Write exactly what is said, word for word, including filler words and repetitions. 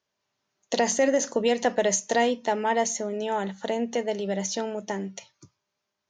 Tras ser descubierta por Stray, Tamara se unió al Frente de Liberación Mutante.